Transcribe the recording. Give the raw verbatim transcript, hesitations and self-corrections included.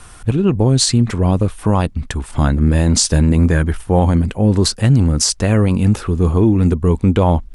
The little boy seemed rather frightened to find the man standing there before him and all those animals staring in through the hole in the broken door.